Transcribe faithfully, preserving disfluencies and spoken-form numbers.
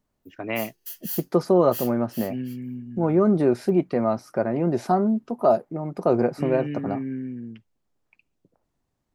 ですかね。きっとそうだと思いますね。もうよんじゅう過ぎてますから、よんじゅうさんとかよんとかぐらい、そのぐらいだったかな。